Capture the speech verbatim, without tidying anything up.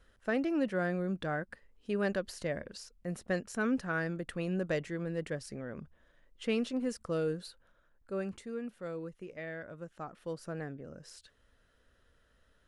Finding the drawing room dark, he went upstairs and spent some time between the bedroom and the dressing room, changing his clothes, going to and fro with the air of a thoughtful somnambulist.